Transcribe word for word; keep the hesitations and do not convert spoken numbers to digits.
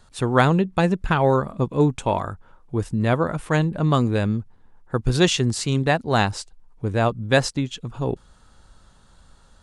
Surrounded by the power of Otar, with never a friend among them, her position seemed at last without vestige of hope.